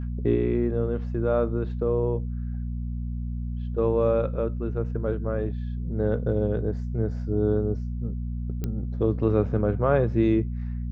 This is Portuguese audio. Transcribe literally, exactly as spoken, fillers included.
e na universidade estou, estou a, a utilizar C mais mais na, uh, nesse, nesse, nesse, estou a utilizar C mais mais e